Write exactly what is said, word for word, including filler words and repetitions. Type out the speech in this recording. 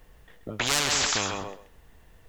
Bielsko